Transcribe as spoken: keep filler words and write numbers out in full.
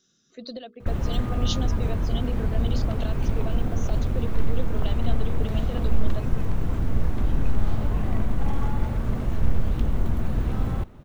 Frutto dell'applicazione fornisce una spiegazione dei problemi riscontrati spiegando i passaggi per riprodurre i problemi dando riferimenti alla documentazione.